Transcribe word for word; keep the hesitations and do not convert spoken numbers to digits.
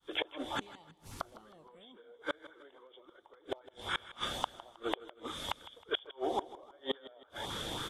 the jam. Yeah. Oh, great. It really wasn't a great life. Um, so I, uh,